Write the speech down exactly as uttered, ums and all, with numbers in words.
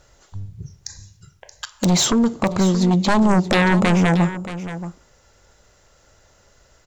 рисунок по произведению павла бажова